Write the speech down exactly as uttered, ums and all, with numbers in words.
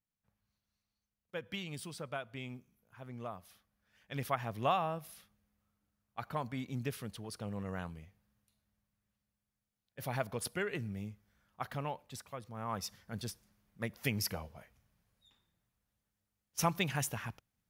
But being is also about being, having love. And if I have love, I can't be indifferent to what's going on around me. If I have God's Spirit in me, I cannot just close my eyes and just make things go away. Something has to happen.